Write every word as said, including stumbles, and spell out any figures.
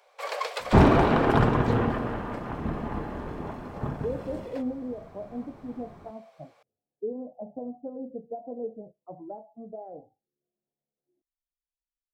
If it's immediate or indicative function, being essentially the definition of less invariant.